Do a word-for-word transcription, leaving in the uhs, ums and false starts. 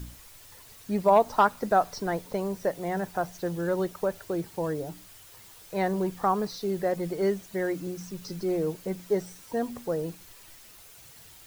You've all talked about tonight things that manifested really quickly for you. And we promise you that it is very easy to do. It is simply